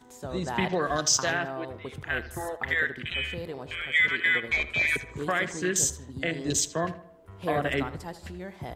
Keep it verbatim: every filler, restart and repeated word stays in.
So these that people aren't staffed with which parts are going to be crocheted and which parts are going to be individual twists. Crisis and dysfunction on a attached to your head.